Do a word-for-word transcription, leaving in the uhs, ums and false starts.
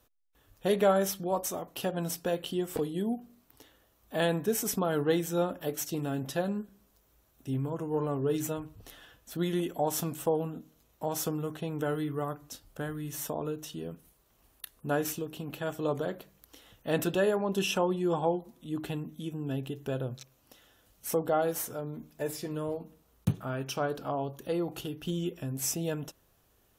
Hey guys, what's up? Kevin is back here for you. And this is my Razr X T nine ten, the Motorola Razr. It's really awesome phone, awesome looking, very rugged, very solid here. Nice looking Kevlar back. And today I want to show you how you can even make it better. So guys, um, as you know, I tried out A O K P and C M